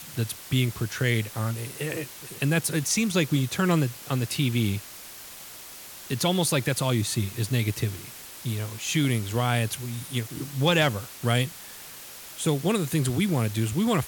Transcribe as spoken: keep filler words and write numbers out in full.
that's being portrayed on it, and that's it seems like when you turn on the on the T V, it's almost like that's all you see is negativity, you know, shootings, riots, you know, whatever, right? So one of the things we want to do is we want to